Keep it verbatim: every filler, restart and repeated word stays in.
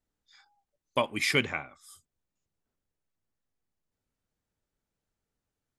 but we should have.